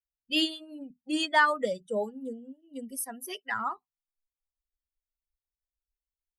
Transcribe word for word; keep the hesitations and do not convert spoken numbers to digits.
Đi đi đâu để trốn những những cái sấm sét đó?